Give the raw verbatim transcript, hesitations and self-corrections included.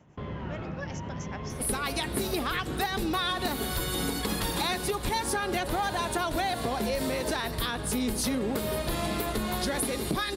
Society have them mad. Education, they throw that away for image and attitude. Dressing pants.